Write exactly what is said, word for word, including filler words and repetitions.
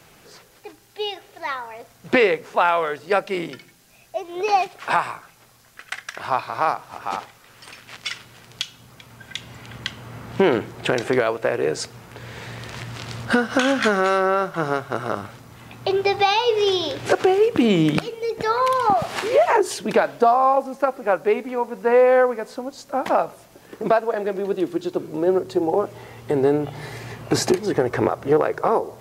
The big flowers. Big flowers, yucky. And this. Ah. Ha ha ha ha ha. Hmm, trying to figure out what that is. Ha ha ha ha ha ha. And the baby. The baby. And the doll. Yes, we got dolls and stuff. We got a baby over there. We got so much stuff. And by the way, I'm going to be with you for just a minute or two more, and then the students are going to come up. You're like, oh,